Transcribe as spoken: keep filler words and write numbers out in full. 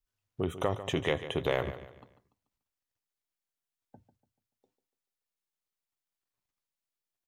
We've got to get to them.